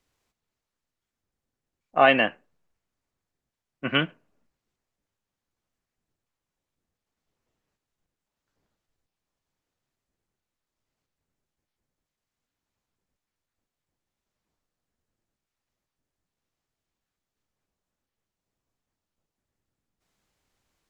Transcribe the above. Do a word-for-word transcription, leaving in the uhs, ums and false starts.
Aynen. Hı hı.